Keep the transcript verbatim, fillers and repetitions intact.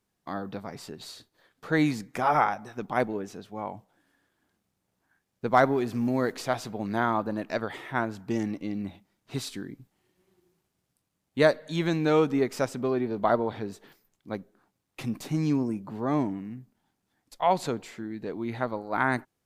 our devices. Praise God, the Bible is as well. The Bible is more accessible now than it ever has been in history. Yet, even though the accessibility of the Bible has like continually grown, it's also true that we have a lack